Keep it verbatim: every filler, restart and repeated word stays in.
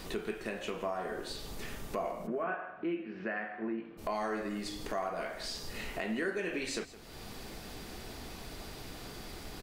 to potential buyers. But what exactly are these products? And you're going to be surprised.